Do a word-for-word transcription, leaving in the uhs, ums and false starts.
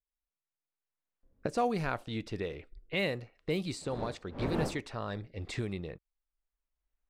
That's all we have for you today, and thank you so much for giving us your time and tuning in.